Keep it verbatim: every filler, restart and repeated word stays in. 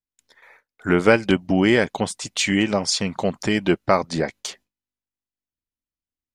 Le Val de Bouët a constitué l'ancien comté de Pardiac.